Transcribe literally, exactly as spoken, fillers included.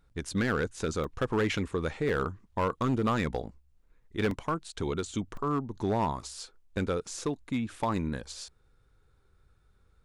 Its merits as a preparation for the hair are undeniable. It imparts to it a superb gloss and a silky fineness.